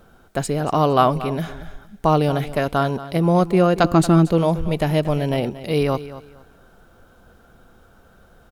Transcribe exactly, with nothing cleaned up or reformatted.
että siellä alla onkin paljon ehkä jotain emootioita kasaantunut, mitä hevonen ei, ei ole